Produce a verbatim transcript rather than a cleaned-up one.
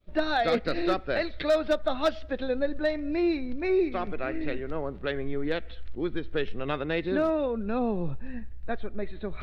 die. Doctor, stop that. They'll close up the hospital and they'll blame me, me. Stop it, I tell you. No one's blaming you yet. Who is this patient? Another native? No, no. That's what makes it so